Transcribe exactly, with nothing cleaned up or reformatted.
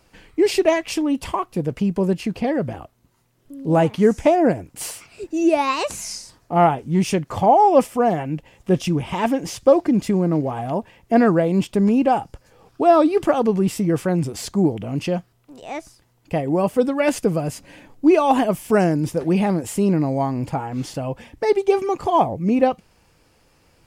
You should actually talk to the people that you care about. Yes. Like your parents. Yes. All right. You should call a friend that you haven't spoken to in a while and arrange to meet up. Well, you probably see your friends at school, don't you? Yes. Okay. Well, for the rest of us, we all have friends that we haven't seen in a long time, so maybe give them a call. Meet up.